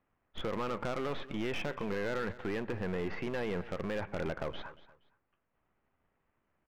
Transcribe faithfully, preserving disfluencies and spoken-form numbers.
Su hermano Carlos y ella congregaron estudiantes de medicina y enfermeras para la causa.